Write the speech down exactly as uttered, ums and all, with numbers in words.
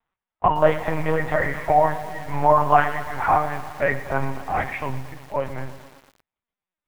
A latent military force is more likely to have an effect than actual deployment.